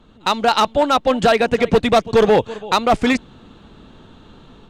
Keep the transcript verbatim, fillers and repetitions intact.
আমরা আপন আপন জায়গা থেকে প্রতিবাদ করব। আমরা ফিলিস্তিন